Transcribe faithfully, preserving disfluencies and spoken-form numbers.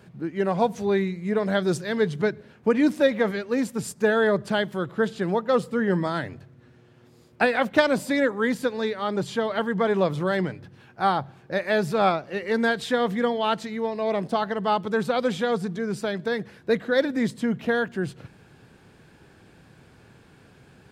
You know, hopefully you don't have this image, but when you think of at least the stereotype for a Christian, what goes through your mind? I, I've kind of seen it recently on the show Everybody Loves Raymond. Uh, as uh, in that show, if you don't watch it, you won't know what I'm talking about, but there's other shows that do the same thing. They created these two characters